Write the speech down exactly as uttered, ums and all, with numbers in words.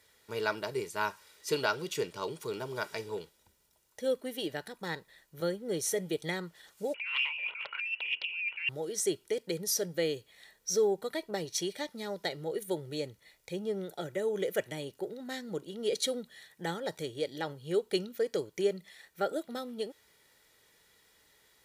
may lắm đã đề ra, xứng đáng với truyền thống phường năm ngàn anh hùng. Thưa quý vị và các bạn, với người dân Việt Nam, ngũ mỗi dịp Tết đến xuân về, dù có cách bày trí khác nhau tại mỗi vùng miền, thế nhưng ở đâu lễ vật này cũng mang một ý nghĩa chung, đó là thể hiện lòng hiếu kính với tổ tiên và ước mong những